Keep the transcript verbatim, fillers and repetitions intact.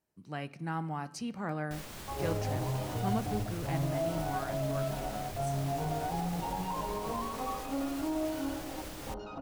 like Namwa Tea Parlor, Guild Trip, Momofuku, and many more of your favorites.